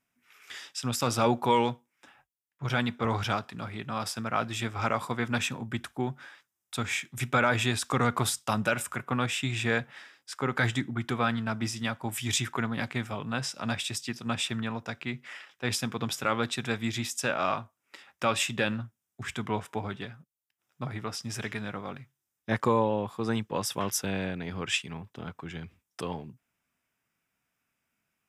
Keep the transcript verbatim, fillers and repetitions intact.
jsem dostal za úkol pořádně prohřát ty nohy. No a jsem rád, že v Harrachově v našem ubytku, což vypadá, že je skoro jako standard v Krkonoších, že skoro každý ubytování nabízí nějakou výřívku nebo nějaký wellness a naštěstí to naše mělo taky. Takže jsem potom strávil večer ve výřízce a další den už to bylo v pohodě. Nohy vlastně zregenerovaly. Jako chození po asfaltce je nejhorší, no. To jakože to...